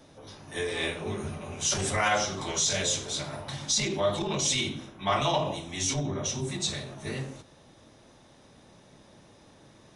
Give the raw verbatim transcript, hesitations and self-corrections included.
eh, un, un suffragio, il consenso che sarà. Sì, qualcuno sì, ma non in misura sufficiente